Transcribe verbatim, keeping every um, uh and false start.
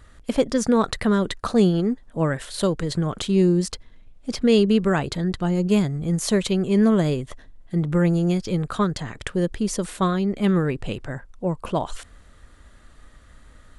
If it does not come out clean, or if soap is not used, it may be brightened by again inserting in the lathe and bringing it in contact with a piece of fine emery paper or cloth.